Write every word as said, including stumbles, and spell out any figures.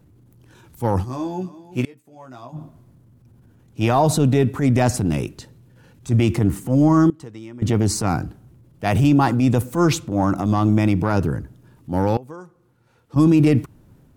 For whom he did foreknow, he also did predestinate to be conformed to the image of his Son, that he might be the firstborn among many brethren. Moreover, whom he did